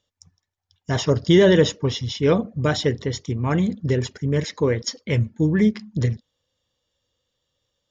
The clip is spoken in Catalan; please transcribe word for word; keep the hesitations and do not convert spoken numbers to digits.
La sortida de l'exposició va ser testimoni dels primers coets en públic del Tour.